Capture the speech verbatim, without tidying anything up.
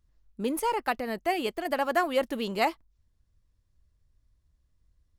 மின்சார கட்டணத்த எத்தன தடவ தான் உயர்த்துவீங்க?